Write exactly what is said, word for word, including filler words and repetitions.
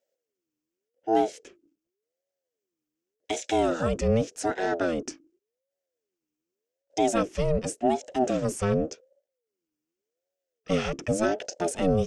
Nicht. Ich gehe heute nicht zur Arbeit. Dieser Film ist nicht interessant. Er hat gesagt, dass er nicht